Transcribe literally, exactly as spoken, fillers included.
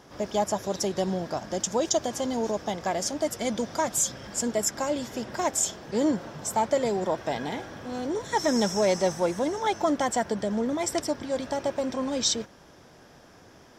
pe piața forței de muncă. Deci voi, cetățeni europeni, care sunteți educați, sunteți calificați în statele europene, nu avem nevoie de voi. Voi nu mai contați atât de mult, nu mai sunteți o prioritate pentru noi și